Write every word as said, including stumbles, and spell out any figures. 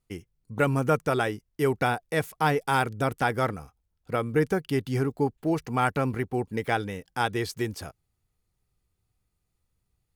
ब्रह्मदत्तलाई एउटा एफआइआर दर्ता गर्न र मृतक केटीहरूको पोस्टमार्टम रिपोर्ट निकाल्ने आदेश दिन्छ।